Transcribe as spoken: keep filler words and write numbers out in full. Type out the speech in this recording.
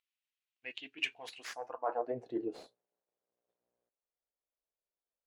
Uma equipe de construção trabalhando em trilhos.